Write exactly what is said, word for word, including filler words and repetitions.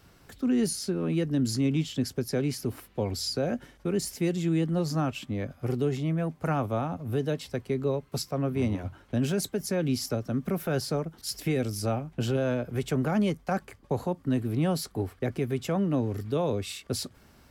który jest jednym z nielicznych specjalistów w Polsce, który stwierdził jednoznacznie, RDOŚ nie miał prawa wydać takiego postanowienia. Tenże specjalista, ten profesor stwierdza, że wyciąganie tak pochopnych wniosków, jakie wyciągnął RDOŚ z